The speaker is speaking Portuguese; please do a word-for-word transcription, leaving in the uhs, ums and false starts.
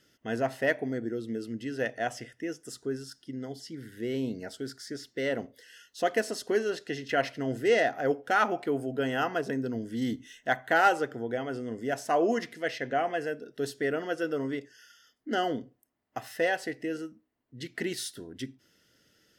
Mas a fé, como o Hebreus mesmo diz, é, é a certeza das coisas que não se veem, as coisas que se esperam. Só que essas coisas que a gente acha que não vê, é, é o carro que eu vou ganhar, mas ainda não vi. É a casa que eu vou ganhar, mas ainda não vi. É a saúde que vai chegar, mas estou esperando, mas ainda não vi. Não. A fé é a certeza de Cristo, de